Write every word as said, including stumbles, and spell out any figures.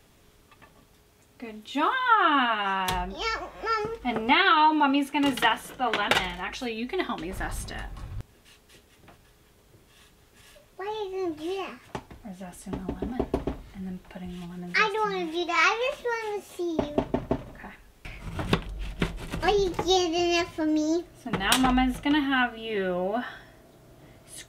Good job. Yeah, Mom. And now Mommy's gonna zest the lemon. Actually, you can help me zest it. Why are you gonna do that? We're zesting the lemon and then putting the lemon zest. I don't want to do that. I just want to see you. Okay. Are you getting it for me? So now Mama's gonna have you